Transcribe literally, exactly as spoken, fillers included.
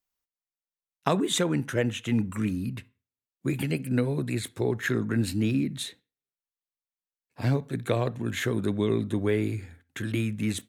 Are we so entrenched in greed we can ignore these poor children's needs? I hope that God will show the world the way to lead these